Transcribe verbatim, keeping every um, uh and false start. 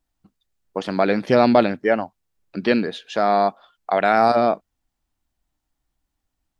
Pues en Valencia dan valenciano, ¿entiendes? O sea, habrá